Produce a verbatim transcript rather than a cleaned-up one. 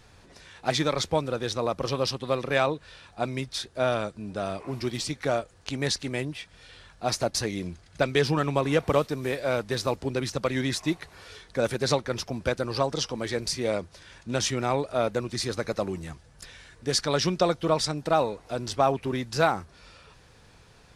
hagi de respondre des de la presó de Soto del Real enmig d'un judici que qui més qui menys ha estat seguint. També és una anomalia, però també des del punt de vista periodístic, que de fet és el que ens compet a nosaltres com a Agència Nacional de Notícies de Catalunya. Des que la Junta Electoral Central ens va autoritzar